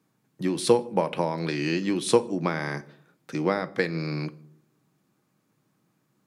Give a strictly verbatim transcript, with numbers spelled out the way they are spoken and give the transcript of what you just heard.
ยูโซะบ่อทองหรือยูโซะอุมาถือว่าเป็น